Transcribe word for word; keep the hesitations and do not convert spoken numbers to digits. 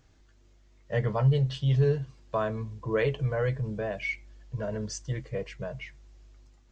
Er gewann den Titel beim Great American Bash in einem Steel Cage Match.